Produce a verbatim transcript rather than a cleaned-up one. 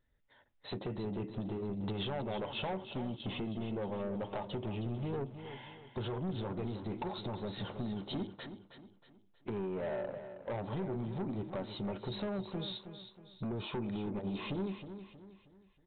C'était des, des, des, des gens dans leur chambre qui, qui filmaient leur, euh, leur partie de jeux vidéo. Aujourd'hui, ils organisent des courses dans un circuit mythique. Et euh, en vrai, le niveau, il est pas si mal que ça en plus. Le show, il est magnifique.